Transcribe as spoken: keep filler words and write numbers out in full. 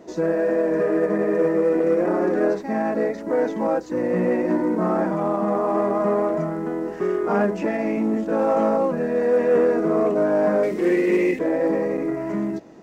Say, I just can't express what's in my heart. I've changed a little every day.